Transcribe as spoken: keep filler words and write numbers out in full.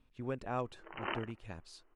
He went out with dirty caps.